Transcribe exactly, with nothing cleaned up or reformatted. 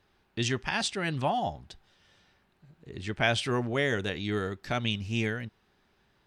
Is your pastor involved? Is your pastor aware that you're coming here?